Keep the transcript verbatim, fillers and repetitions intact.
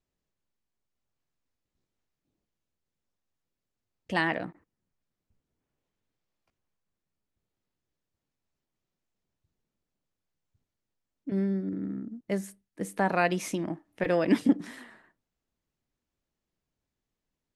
Claro. Mm, es, está rarísimo, pero bueno.